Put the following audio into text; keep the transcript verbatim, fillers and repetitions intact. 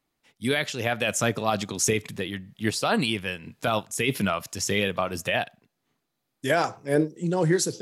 You actually have that psychological safety that your your son even felt safe enough to say it about his dad. Yeah. And, you know, here's the